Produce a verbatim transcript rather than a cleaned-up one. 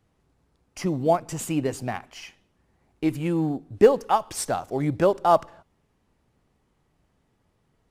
to want to see this match. If you built up stuff or you built up